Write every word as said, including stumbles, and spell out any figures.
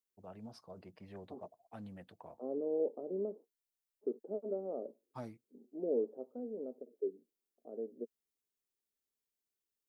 ことありますか？劇場とかアニメとか。あの、あります。ただ、はい。もう社会人になったって、あれで